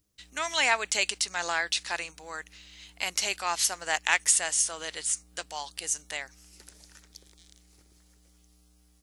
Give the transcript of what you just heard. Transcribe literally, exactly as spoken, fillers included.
Normally I would take it to my large cutting board and take off some of that excess so that it's the bulk isn't there.